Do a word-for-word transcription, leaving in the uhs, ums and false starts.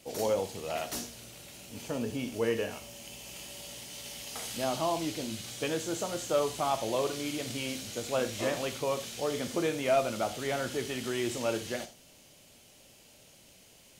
the oil to that and turn the heat way down. Now at home you can finish this on the stove top, a low to medium heat, just let it gently cook, or you can put it in the oven about three hundred fifty degrees and let it gently